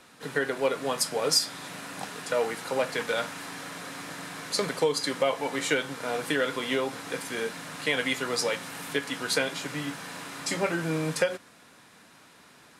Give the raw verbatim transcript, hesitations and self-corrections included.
compared to what it once was. You can tell we've collected uh, something close to about what we should. Uh, the theoretical yield, if the can of ether was like fifty percent, should be two hundred ten